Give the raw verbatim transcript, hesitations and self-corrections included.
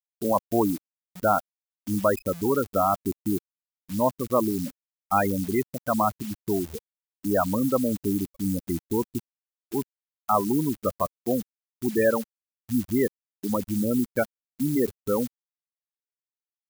com apoio das embaixadoras da A P P, nossas alunas, a Andressa Camacho de Souza e Amanda Monteiro Cunha Peixoto, os alunos da FASCOM puderam viver uma dinâmica imersão